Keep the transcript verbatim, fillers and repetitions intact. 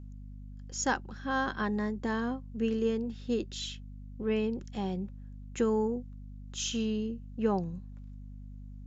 Subhas Anandan, William H Read and Chow Chee Yong.